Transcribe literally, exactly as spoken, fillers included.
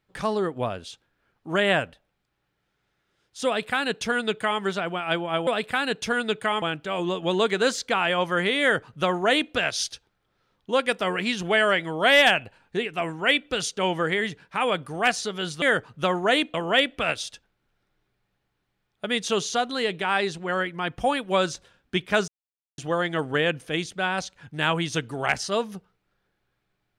color it was. Red. So I kind of turned the conversation. I went. I, I, I kind of turned the conversation. Oh, look, well, look at this guy over here, the rapist. Look at the. He's wearing red. The, the rapist over here. How aggressive is the the rape? The rapist. I mean, so suddenly a guy's wearing. My point was because he's wearing a red face mask. Now he's aggressive.